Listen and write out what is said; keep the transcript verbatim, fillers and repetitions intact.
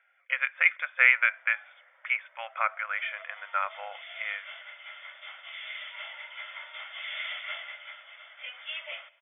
Is it safe to say that this peaceful population in the novel is